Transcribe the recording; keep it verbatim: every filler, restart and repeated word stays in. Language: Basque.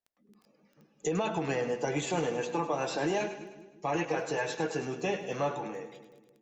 Emakumeen eta gizonen estropada sariak parekatzea eskatzen dute emakumeek.